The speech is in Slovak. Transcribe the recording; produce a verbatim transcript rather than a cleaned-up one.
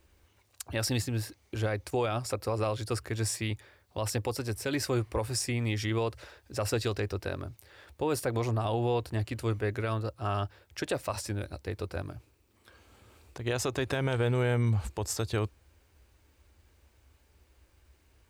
ja si myslím, že aj tvoja sa celá záležitosť, keďže si vlastne v podstate celý svoj profesijný život zasvetil tejto téme. Povedz tak možno na úvod nejaký tvoj background a čo ťa fascinuje na tejto téme? Tak ja sa tej téme venujem v podstate od